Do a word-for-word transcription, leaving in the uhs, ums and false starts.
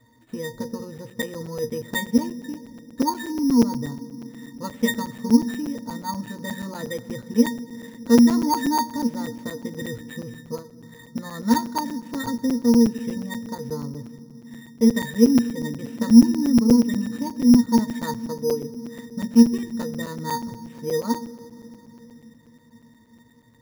Фея, которую застаем у этой хозяйки, тоже не молода. Во всяком случае, она уже дожила до тех лет, когда можно отказаться от игры в чувства, но она, кажется, от этого еще не отказалась. Эта женщина, без сомнения, была замечательно хороша собой, но теперь, когда она отцвела,